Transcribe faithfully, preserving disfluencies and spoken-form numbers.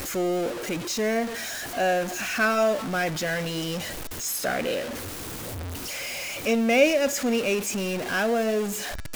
full picture of how my journey started. In May of twenty eighteen, I was